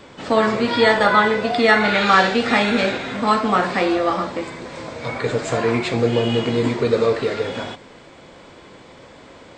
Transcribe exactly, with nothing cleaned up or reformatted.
Force भी किया, दबाने भी किया, मैंने मार भी खाई है, बहुत मार खाई है वहाँ पे। आपके साथ शारीरिक संबंध बांधने के लिए भी कोई दबाव किया गया था?